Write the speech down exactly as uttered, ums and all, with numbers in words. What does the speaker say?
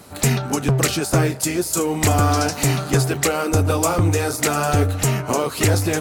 Будет проще сойти с ума, если бы она дала мне знак. Ох, если